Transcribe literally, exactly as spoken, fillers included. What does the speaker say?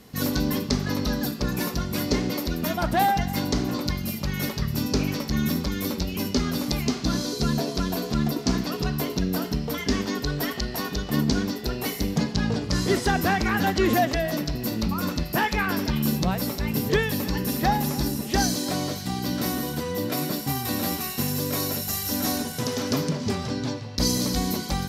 Isso é pegada de G G. Pegada. Vai. G G G.